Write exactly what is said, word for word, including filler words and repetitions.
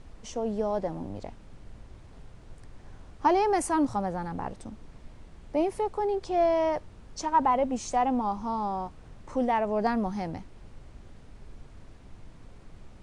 شو یادمون میره. حالا یه مثال میخوام بزنم براتون. به این فکر کنین که چقدر برای بیشتر ماها پول در آوردن مهمه.